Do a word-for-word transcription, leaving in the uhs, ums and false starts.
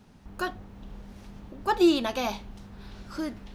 ก็ก็ดีนะแกคือ